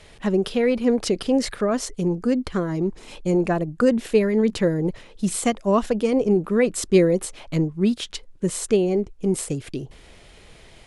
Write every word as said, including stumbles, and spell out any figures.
Having carried him to King's Cross in good time and got a good fare in return, he set off again in great spirits and reached the stand in safety.